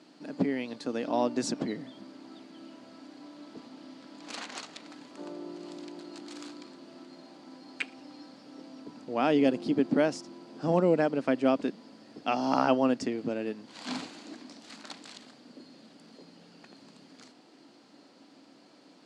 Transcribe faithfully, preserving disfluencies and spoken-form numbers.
appearing until they all disappear. Wow, you got to keep it pressed. I wonder what happened if I dropped it. Ah, I wanted to, but I didn't.